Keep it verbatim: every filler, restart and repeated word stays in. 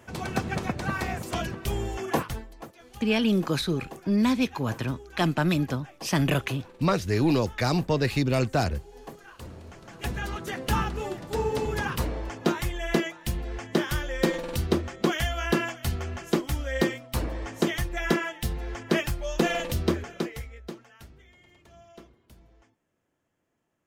Trial Incosur, Nave cuatro, Campamento, San Roque. Más de uno, Campo de Gibraltar.